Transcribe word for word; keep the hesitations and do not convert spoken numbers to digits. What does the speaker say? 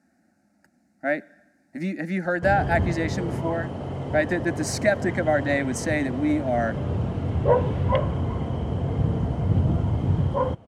Right? Have you, have you heard that accusation before? Right? That, that the skeptic of our day would say that we are